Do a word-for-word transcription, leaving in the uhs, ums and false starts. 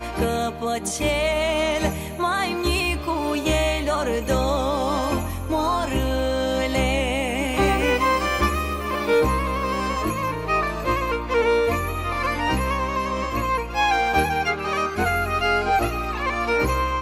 Că pe cel mai mic cu elor domorâle.